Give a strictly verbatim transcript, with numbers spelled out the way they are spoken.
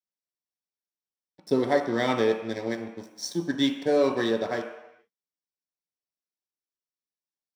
So we hiked around it, and then it went into this super deep cove where you had to hike